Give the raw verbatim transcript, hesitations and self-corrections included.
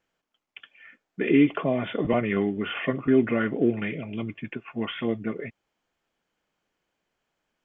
The A-Class Vaneo was front-wheel drive only and limited to four-cylinder engines.